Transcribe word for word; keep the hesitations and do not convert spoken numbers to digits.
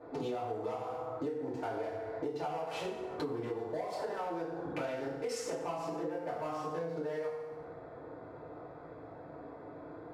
दिया होगा, ये पूछा गया। ये चार ऑप्शन, तो वीडियो को पॉज करें और ट्राई करें। इस कैपेसिटर का कैपेसिटेंस हो जाएगा